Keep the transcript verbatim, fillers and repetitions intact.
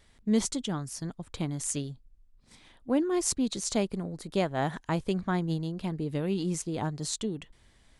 Mister Johnson of Tennessee. When my speech is taken altogether, I think my meaning can be very easily understood.